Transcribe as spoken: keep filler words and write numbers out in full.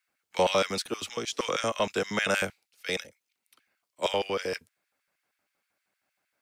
hvor øh, man skriver små historier om dem, man er fan af. Og øh,